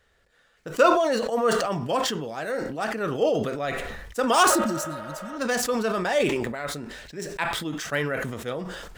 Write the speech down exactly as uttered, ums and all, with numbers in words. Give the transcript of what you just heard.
The third one is almost unwatchable. I don't like it at all, but like, it's a masterpiece now. It's one of the best films ever made in comparison to this absolute train wreck of a film.